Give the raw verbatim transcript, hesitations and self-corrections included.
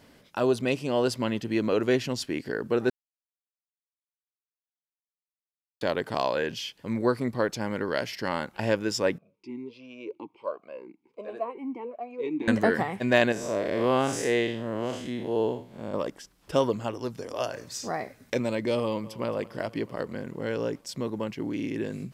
I was making all this money to be a motivational speaker, but at the out of college, I'm working part-time at a restaurant. I have this like dingy apartment. And is that in Denver? Are you in Denver? Okay. And then it's I like tell them how to live their lives. Right. And then I go home to my like crappy apartment where I like smoke a bunch of weed and